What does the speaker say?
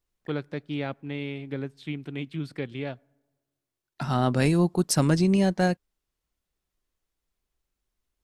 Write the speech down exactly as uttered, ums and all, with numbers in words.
को लगता है कि आपने गलत स्ट्रीम तो नहीं चूज कर लिया। हाँ भाई, वो कुछ समझ ही नहीं आता।